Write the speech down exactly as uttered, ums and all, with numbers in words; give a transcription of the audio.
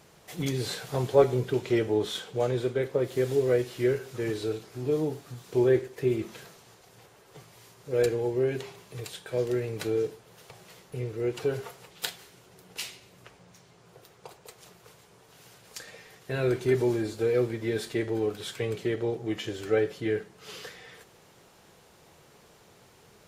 is unplugging two cables. One is a backlight cable right here. There is a little black tape right over it. It's covering the inverter. Another cable is the L V D S cable or the screen cable, which is right here.